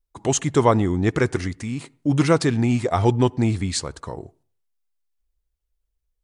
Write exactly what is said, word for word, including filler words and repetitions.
k poskytovaniu nepretržitých, udržateľných a hodnotných výsledkov.